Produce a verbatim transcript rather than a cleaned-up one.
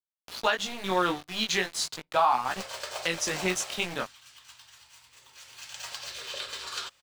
pledging your allegiance to God and to his kingdom.